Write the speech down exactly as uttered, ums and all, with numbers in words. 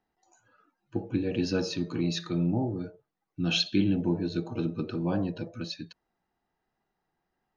Популяризація української мови – наш спільний обов'язок у розбудованні та процвітанні